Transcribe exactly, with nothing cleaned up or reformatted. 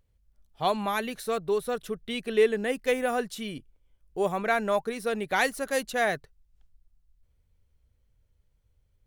हम मालिकसँ दोसर छुट्टीक लेल नहि कहि रहल छी। ओ हमरा नौकरीसँ निकालि सकैत छथि।